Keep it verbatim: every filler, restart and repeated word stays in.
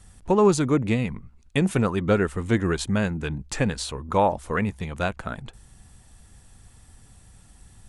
Polo is a good game, infinitely better for vigorous men than tennis or golf or anything of that kind.